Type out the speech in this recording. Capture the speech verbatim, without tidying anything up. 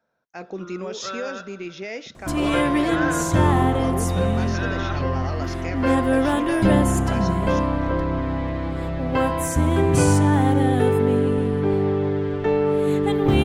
A continuació es dirigeix cap a la dreta, passa deixant-la a l'esquerra, never underestimate what's inside of me.